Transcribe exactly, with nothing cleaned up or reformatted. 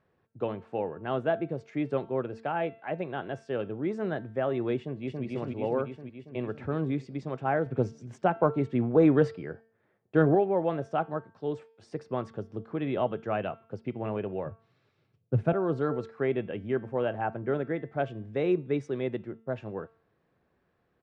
going forward. Now, is that because trees don't go to the sky? I think not necessarily. The reason that valuations used to be so much lower and returns used to be so much higher is because the stock market used to be way riskier. During World War One, the stock market closed for six months because liquidity all but dried up because people went away to war. The Federal Reserve was created a year before that happened. During the Great Depression, they basically made the Depression work.